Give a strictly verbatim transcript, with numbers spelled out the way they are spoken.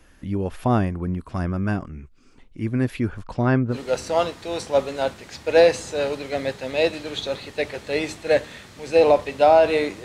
you will find when you climb a mountain. Even if you have climbed the Udruga Sonitus, Labinart Express, Udruga Metamed, Društvo arhitekata Istre, Muzej Lapidari,